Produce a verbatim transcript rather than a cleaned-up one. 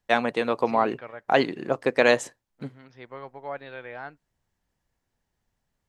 te van metiendo como Sí, al, correcto. al lo que querés. Ujú, sí, poco a poco van a ir agregando.